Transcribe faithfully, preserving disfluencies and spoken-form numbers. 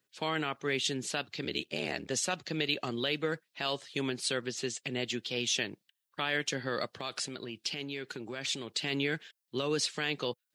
Foreign Operations Subcommittee and the Subcommittee on Labor, Health, Human Services, and Education. Prior to her approximately ten-year congressional tenure, Lois Frankel